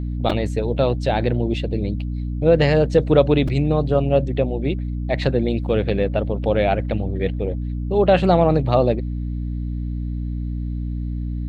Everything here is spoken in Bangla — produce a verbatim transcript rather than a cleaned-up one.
বানাইছে ওটা হচ্ছে আগের মুভির সাথে লিঙ্ক। এভাবে দেখা যাচ্ছে পুরাপুরি ভিন্ন জনরার দুইটা মুভি একসাথে লিঙ্ক করে ফেলে, তারপর পরে আরেকটা মুভি বের করে। তো ওটা আসলে আমার অনেক ভালো লাগে।